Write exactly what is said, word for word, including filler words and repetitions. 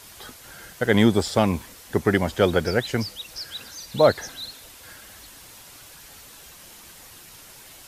I can use the sun to pretty much tell the direction, but